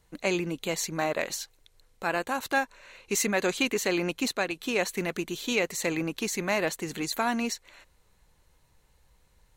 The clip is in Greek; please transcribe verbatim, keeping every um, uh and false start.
ελληνικές ημέρες. Παρά τα αυτά, η συμμετοχή της ελληνικής παροικίας στην επιτυχία της ελληνικής ημέρας της Βρισβάνης